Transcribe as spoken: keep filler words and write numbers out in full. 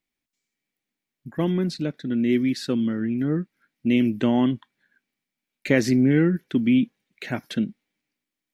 Grumman selected a Navy submariner named Don Casimir to be captain.